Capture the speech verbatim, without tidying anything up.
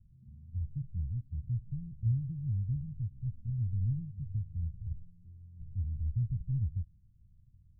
Cette série se passionne et nous devons davantage possible à de nouvelles situations de stress. Il est donc important de s'assurer